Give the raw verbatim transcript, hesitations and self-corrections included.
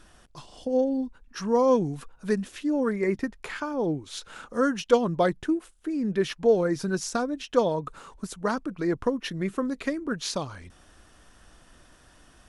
A whole drove of infuriated cows, urged on by two fiendish boys and a savage dog, was rapidly approaching me from the Cambridge side.